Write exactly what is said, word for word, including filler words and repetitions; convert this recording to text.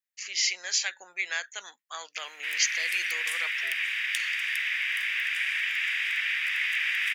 L'oficina s'ha combinat amb el del Ministeri d'Ordre Públic.